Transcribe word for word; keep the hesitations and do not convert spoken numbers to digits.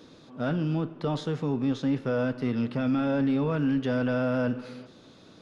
المتصف بصفات الكمال والجلال.